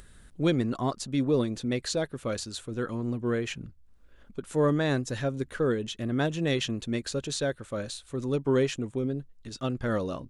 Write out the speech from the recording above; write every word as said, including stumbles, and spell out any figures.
Women ought to be willing to make sacrifices for their own liberation. But for a man to have the courage and imagination to make such a sacrifice for the liberation of women is unparalleled.